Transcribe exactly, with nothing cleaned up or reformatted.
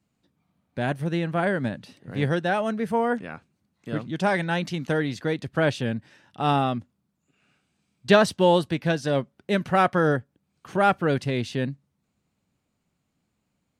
Bad for the environment. Right. Have you heard that one before? Yeah. yeah. You're talking nineteen thirties, Great Depression. Um, dust bowls because of improper crop rotation.